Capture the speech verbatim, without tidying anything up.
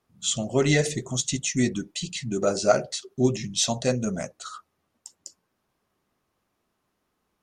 Son relief est constitué de pics de basalte hauts d'une centaine de mètres.